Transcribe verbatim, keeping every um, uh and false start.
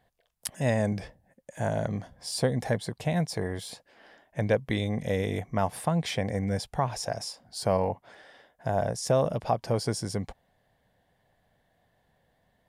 And um, certain types of cancers end up being a malfunction in this process. So uh, cell apoptosis is important.